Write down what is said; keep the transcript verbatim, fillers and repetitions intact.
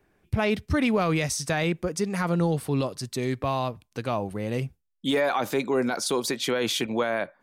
Played pretty well yesterday, but didn't have an awful lot to do, bar the goal, really. Yeah, I think we're in that sort of situation where